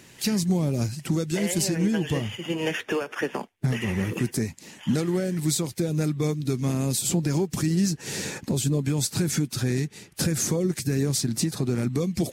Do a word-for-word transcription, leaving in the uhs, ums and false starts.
quinze mois là. Tout va bien, eh, il fait ses nuits ou pas? Je suis une lève-tôt à présent. Ah bon, bah, écoutez, Nolwenn, vous sortez un album demain. Ce sont des reprises dans une ambiance très feutrée, très folk. D'ailleurs, c'est le titre de l'album. Pourquoi